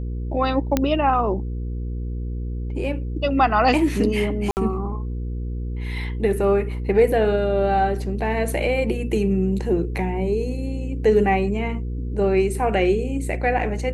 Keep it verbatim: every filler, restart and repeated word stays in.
Ô, em không biết đâu. Thì em Nhưng mà nó là em gì mà. được rồi, thế bây giờ à, chúng ta sẽ đi tìm thử cái từ này nha. Rồi sau đấy sẽ quay lại và check